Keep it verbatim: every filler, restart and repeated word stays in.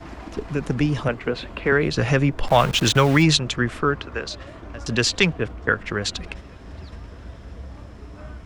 that the bee huntress carries a heavy paunch. There's no reason to refer to this as a distinctive characteristic.